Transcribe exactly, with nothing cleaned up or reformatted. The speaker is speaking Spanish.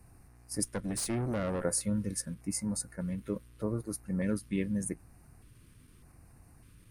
Se estableció la adoración del Santísimo Sacramento todos los primeros viernes de